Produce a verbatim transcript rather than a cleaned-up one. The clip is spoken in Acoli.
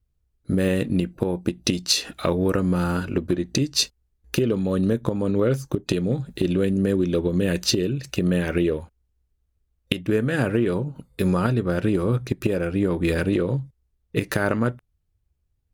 me nipo pi tic aura ma lubidi tic ki lumony me Commonwealth gutimo i lweny me wi lobo me acel ki me aryo. I dwe me aryo i mwaka alip aryo ki pyera aryo wi aryo i kara ma